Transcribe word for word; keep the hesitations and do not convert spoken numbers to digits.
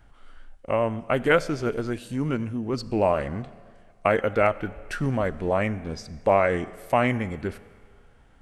Um, I guess as a, as a human who was blind, I adapted to my blindness by finding a different